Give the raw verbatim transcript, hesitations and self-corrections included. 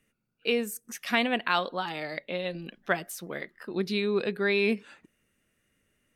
is kind of an outlier in Brett's work. Would you agree?